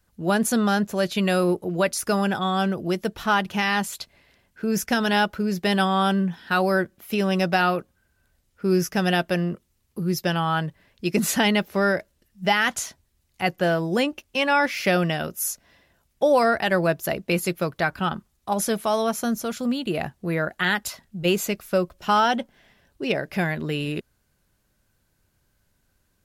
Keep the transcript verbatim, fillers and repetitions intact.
once a month to let you know what's going on with the podcast, who's coming up, who's been on, how we're feeling about who's coming up and who's been on. You can sign up for that at the link in our show notes or at our website, basic folk dot com. Also follow us on social media. We are at Basic Folk Pod. We are currently